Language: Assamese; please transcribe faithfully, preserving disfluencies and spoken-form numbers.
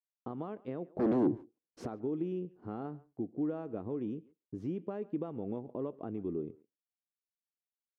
আমাৰ এওঁক ক'লোঁ, ছাগলী, হাঁহ, কুকুৰা, গাহৰি যি পাই কিবা মঙহ অলপ আনিবলৈ।